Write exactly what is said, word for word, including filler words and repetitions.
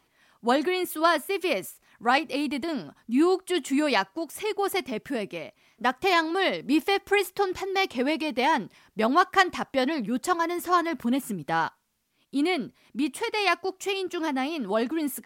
월그린스와 씨브이에스, 라이트 에이드 등 뉴욕주 주요 약국 세 곳의 대표에게 낙태약물 미페프리스톤 판매 계획에 대한 명확한 답변을 요청하는 서한을 보냈습니다. 이는 미 최대 약국 체인 중 하나인 월그린스가